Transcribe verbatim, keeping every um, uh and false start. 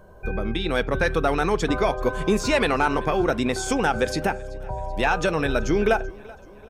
Il bambino è protetto da una noce di cocco. Insieme non hanno paura di nessuna avversità. Viaggiano nella giungla